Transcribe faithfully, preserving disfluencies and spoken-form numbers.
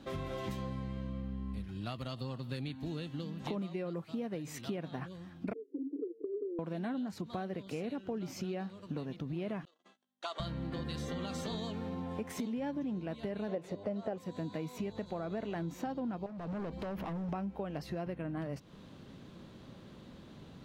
El labrador de mi pueblo. Con ideología de izquierda, ordenaron a su padre, que era policía, lo detuviera. Cavando de sol a sol. Exiliado en Inglaterra del setenta al setenta y siete por haber lanzado una bomba molotov a un banco en la ciudad de Granada.